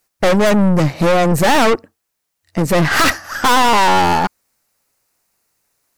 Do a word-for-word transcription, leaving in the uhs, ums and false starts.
and then the hands out and say, ha ha!